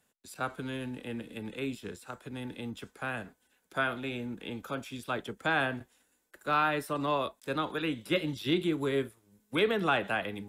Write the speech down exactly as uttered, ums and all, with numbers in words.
It's happening in, in Asia. It's happening in Japan. Apparently in, in countries like Japan, guys are not, they're not really getting jiggy with women like that anymore.